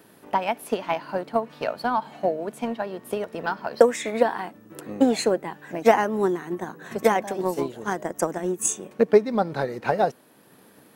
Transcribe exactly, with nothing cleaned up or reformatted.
第一次係去 Tokyo， 所以我好清楚要知道點樣去。都是熱愛藝術的、嗯、熱愛木蘭的、熱愛中國文化的，走到一起。你俾啲問題嚟睇下。